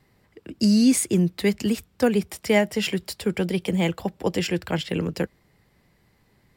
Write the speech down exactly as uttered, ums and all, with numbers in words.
ease into it litt og litt til jeg til slutt turte å drikke en hel kopp, og til slutt kanskje til og med turte.